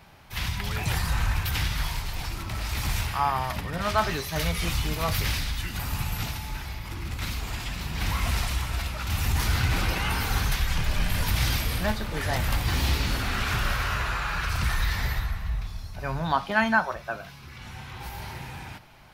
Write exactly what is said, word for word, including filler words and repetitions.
ああ、俺の ダブリュー 再現性っているわけ。それはちょっと痛いな。でももう負けないな、これ、多分。